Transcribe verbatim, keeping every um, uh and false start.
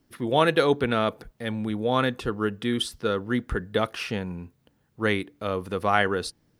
if we wanted to open up and we wanted to reduce the reproduction rate of the virus,